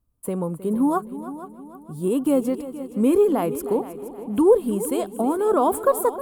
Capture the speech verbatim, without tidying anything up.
سے ممکن ہوا؟ یہ گیجٹ میری لائٹس کو دور ہی سے آن اور آف کر سکتا